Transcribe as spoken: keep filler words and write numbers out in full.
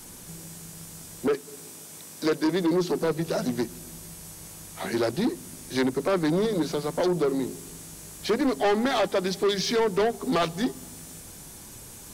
Mais les devis ne nous sont pas vite arrivés. Alors il a dit, je ne peux pas venir, ne sachant pas où dormir. J'ai dit, mais on met à ta disposition donc mardi